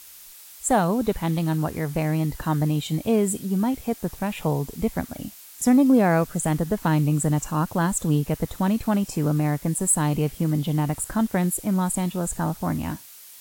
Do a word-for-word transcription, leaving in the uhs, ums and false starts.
So, depending on what your variant combination is, you might hit the threshold differently. Cernigliaro presented the findings in a talk last week at the twenty twenty-two American Society of Human Genetics Conference in Los Angeles, California.